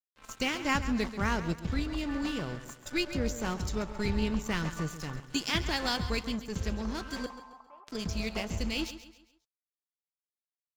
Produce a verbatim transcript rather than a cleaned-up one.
Stand out from the crowd with premium wheels. Treat yourself to a premium sound system. The anti-loud braking system will help deliver safely to your destination.